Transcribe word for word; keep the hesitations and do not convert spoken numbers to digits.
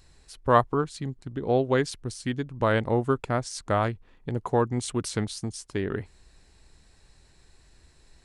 Proper seemed to be always preceded by an overcast sky in accordance with Simpson's theory.